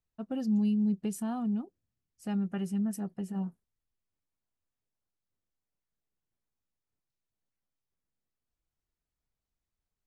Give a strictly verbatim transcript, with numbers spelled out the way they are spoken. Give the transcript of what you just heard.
No, pero es muy, muy pesado, ¿no? O sea, me parece demasiado pesado.